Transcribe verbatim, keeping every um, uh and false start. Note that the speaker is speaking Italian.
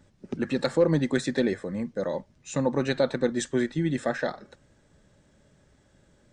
Le piattaforme di questi telefoni, però, sono progettate per dispositivi di fascia alta.